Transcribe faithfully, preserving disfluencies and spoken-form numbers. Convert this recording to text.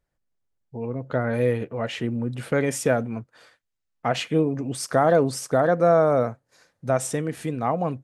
Foram, cara, é, eu achei muito diferenciado, mano. Acho que o- os cara, os cara da, da semifinal, mano,